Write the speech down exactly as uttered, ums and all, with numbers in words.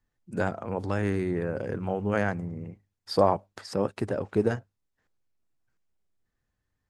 لا والله، الموضوع يعني صعب سواء كده او كده.